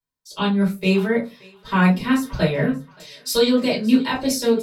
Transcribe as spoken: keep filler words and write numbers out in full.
on your favorite podcast player so you'll get new episodes